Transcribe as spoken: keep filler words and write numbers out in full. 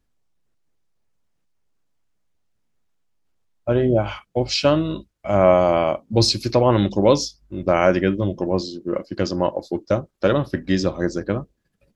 اريح اوبشن. آه بصي، في طبعا الميكروباص ده عادي جدا. الميكروباص بيبقى فيه كذا موقف وبتاع، تقريبا في الجيزه وحاجات زي كده.